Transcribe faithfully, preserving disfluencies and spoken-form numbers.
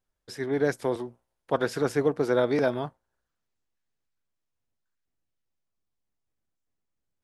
recibir estos, por decirlo así, golpes de la vida, ¿no?